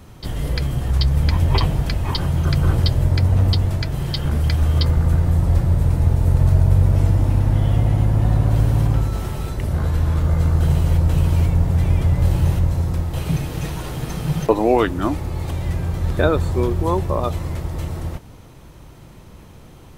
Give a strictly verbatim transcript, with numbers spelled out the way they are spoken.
Dat hoor ik nou. Ja, dat voel ik me ook al af.